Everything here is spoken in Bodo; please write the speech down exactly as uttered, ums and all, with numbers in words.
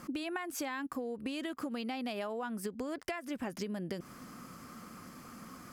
बे मानसिया आंखौ बे रोखोमै नायनायाव आं जोबोद गाज्रि फाज्रि मोनदों।